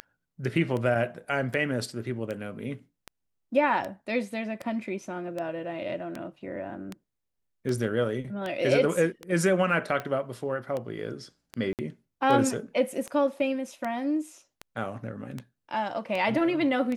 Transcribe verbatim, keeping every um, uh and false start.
the people that I'm famous to the people that know me. Yeah, there's there's a country song about it. I, I don't know if you're um. Is there really? Familiar. Is it, the, is it one I've talked about before? It probably is. Maybe. Um, what is it? It's it's called Famous Friends. Oh, never mind. Uh, okay, I don't even know who